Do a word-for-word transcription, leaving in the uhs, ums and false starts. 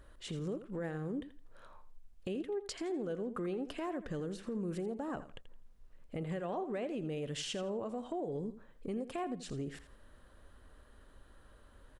She looked round. Eight or ten little green caterpillars were moving about, and had already made a show of a hole in the cabbage leaf.